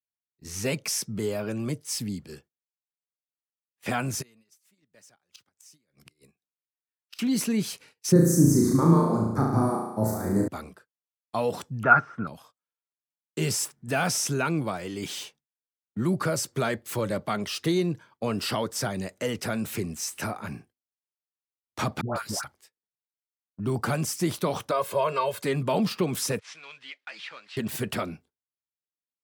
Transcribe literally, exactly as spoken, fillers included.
Sechs Beeren mit Zwiebel. Fernsehen ist viel besser als spazieren gehen. Schließlich setzten sich Mama und Papa auf eine Bank. Auch das noch. Ist das langweilig? Lukas bleibt vor der Bank stehen und schaut seine Eltern finster an. Papa sagt: Du kannst dich doch da vorne auf den Baumstumpf setzen und die Eichhörnchen füttern.